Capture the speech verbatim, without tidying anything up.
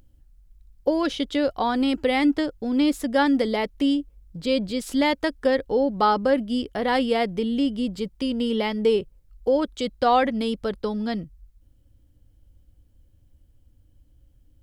होश च औने परैंत्त उ'नें सघंद लैती जे जिसलै तक्कर ओह् बाबर गी हराइयै दिल्ली गी जित्ती निं लैंदे, ओह् चित्तौड़ नेईं परतोङन।